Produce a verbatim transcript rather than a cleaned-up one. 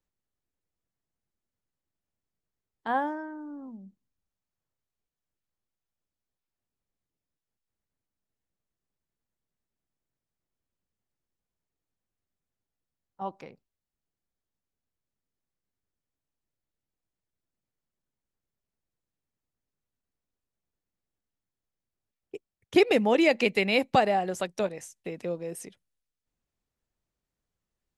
Ah, ok. Qué memoria que tenés para los actores, te tengo que decir.